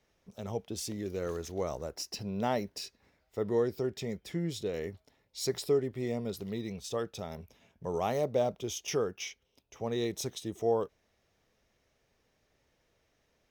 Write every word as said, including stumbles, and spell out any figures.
and hope to see you there as well. That's tonight, February thirteenth, Tuesday, six thirty p.m. is the meeting start time. Moriah Baptist Church, twenty-eight sixty-four